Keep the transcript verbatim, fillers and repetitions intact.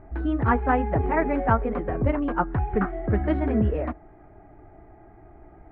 keen eyesight, the peregrine falcon is the epitome of pre- precision in the air.